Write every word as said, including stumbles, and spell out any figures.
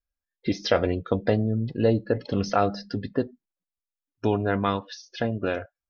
His traveling companion later turns out to be the Bournemouth Strangler.